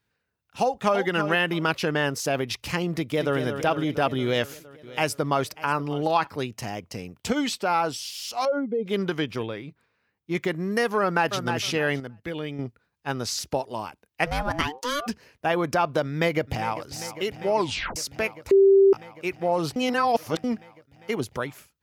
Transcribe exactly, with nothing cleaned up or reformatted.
Hulk Hogan Hulk and Randy Hogan. Macho Man Savage came together, together in the W W F as the most unlikely tag team. Two stars so big individually, you could never imagine them sharing the billing and the spotlight. And then when they did, they were dubbed the Mega Powers. It was spectacular. It was, you know, often, it was brief.